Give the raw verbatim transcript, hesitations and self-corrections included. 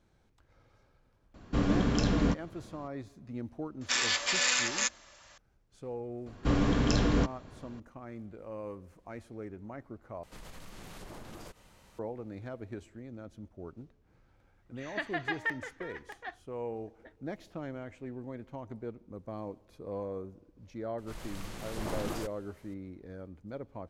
Then emphasize the importance of history. So not some kind of isolated microcosm world, and they have a history, and that's important. And they also exist in space. So next time, actually, we're going to talk a bit about uh, geography, island biogeography, and metapopulation.